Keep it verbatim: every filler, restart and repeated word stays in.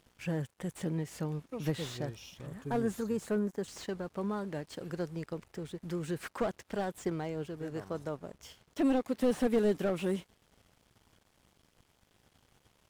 że te ceny są wyższe. wyższe Ale z drugiej strony też trzeba pomagać ogrodnikom, którzy duży wkład pracy mają, żeby ja wyhodować. W tym roku to jest o wiele drożej.